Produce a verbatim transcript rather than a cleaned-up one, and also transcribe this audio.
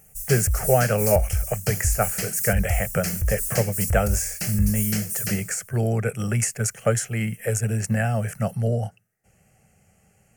there's quite a lot of big stuff that's going to happen that probably does need to be explored at least as closely as it is now, if not more.